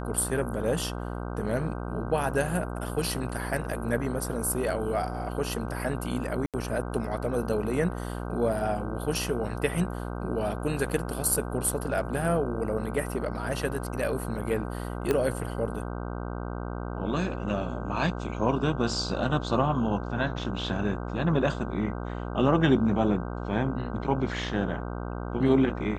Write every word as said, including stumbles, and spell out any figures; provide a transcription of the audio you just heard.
كورسيرا ببلاش، تمام، وبعدها اخش امتحان اجنبي مثلا سي او اخش امتحان تقيل قوي وشهادته معتمده دوليا واخش وامتحن واكون ذاكرت خاص الكورسات اللي قبلها، ولو نجحت يبقى معايا شهاده تقيله قوي في المجال. ايه رايك في الحوار ده؟ والله انا معاك في الحوار ده، بس انا بصراحه ما بقتنعش بالشهادات. يعني من الاخر ايه، انا راجل ابن بلد فاهم، مم. متربي في الشارع، فبيقول لك ايه،